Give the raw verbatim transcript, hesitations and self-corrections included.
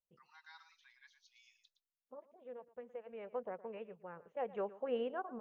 Porque yo no pensé que me iba a encontrar con ellos, Juan. O sea, yo fui normal